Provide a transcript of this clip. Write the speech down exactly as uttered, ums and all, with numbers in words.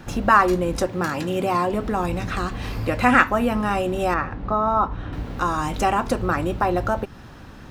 ธิบายอยู่ในจดหมายนี้แล้วเรียบร้อยนะคะเดี๋ยวถ้าหากว่ายังไงเนี่ยก็จะรับจดหมายนี้ไปแล้วก็